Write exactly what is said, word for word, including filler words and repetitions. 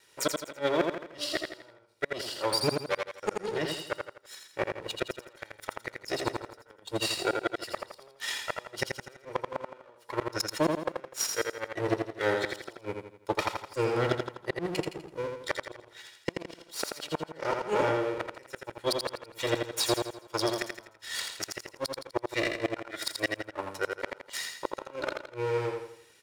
Ich bin nicht aus Nürnberg, tatsächlich. Ich bin kein Fachgesicht, ich nicht wirklich raus. Ich hätte aufgrund des Fundens in die Richtung Burghausen hingegeben. Viele Nationen versucht, das Thema Postdoc in Angriff zu nehmen und